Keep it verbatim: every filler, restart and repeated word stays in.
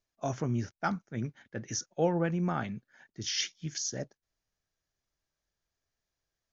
"Offer me something that is already mine," the chief said.